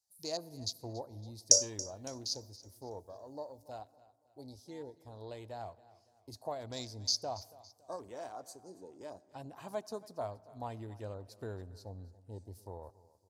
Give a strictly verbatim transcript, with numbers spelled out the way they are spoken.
the evidence for what he used to do, I know we said this before, but a lot of that, when you hear it kind of laid out, is quite amazing stuff. Oh yeah, absolutely, yeah. And have I talked about my Uri Geller experience on here before?